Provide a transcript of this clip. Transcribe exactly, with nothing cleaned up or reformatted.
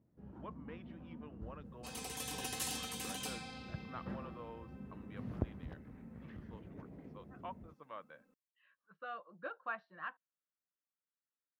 what made you even want to go into social work? Because that's not one of those, I'm going to be a millionaire, he's a social worker. So talk to us about that. So good question. I